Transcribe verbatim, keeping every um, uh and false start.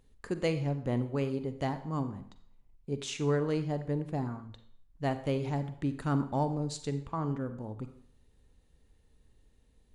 Could they have been weighed at that moment, it surely had been found that they had become almost imponderable.